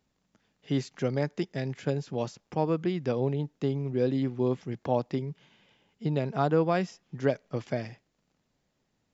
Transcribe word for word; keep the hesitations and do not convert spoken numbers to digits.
His dramatic entrance was probably the only thing really worth reporting in an otherwise drab affair